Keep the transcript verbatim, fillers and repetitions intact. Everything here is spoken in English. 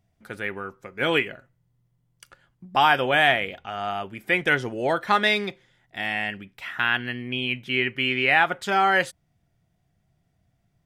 because they were familiar. By the way, uh, we think there's a war coming, and we kind of need you to be the Avatar.